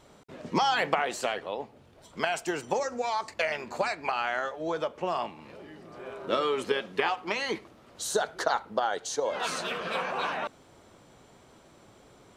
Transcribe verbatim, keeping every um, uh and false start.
My bicycle masters boardwalk and quagmire with a plum. Those that doubt me, suck cock by choice.